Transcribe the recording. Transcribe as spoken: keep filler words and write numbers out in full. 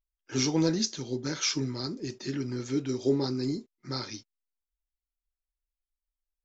Le journaliste Robert Schulman était le neveu de Romany Mary.